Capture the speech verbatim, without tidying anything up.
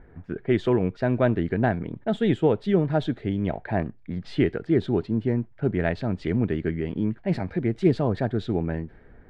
可以收容相关的一个难民。那所以说基隆它是可以鸟瞰一切的，这也是我今天特别来上节目的一个原因。那想特别介绍一下，就是我们